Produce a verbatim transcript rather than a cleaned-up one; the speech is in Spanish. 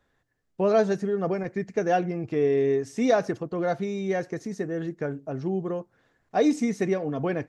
Podrás recibir una buena crítica de alguien que sí hace fotografías, que sí se dedica al, al rubro. Ahí sí sería una buena